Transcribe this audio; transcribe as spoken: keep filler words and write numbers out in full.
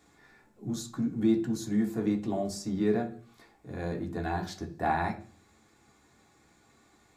aus, wird ausrufen, wird lancieren äh, in den nächsten Tagen.